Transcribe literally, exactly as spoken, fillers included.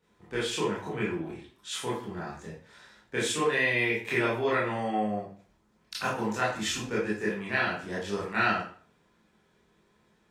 persone come lui, sfortunate, persone che lavorano a contratti super determinati, aggiornati,